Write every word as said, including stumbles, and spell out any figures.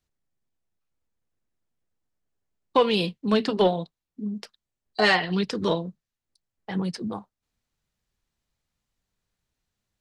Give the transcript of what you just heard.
Comi, muito bom. Muito é, muito bom. É muito bom.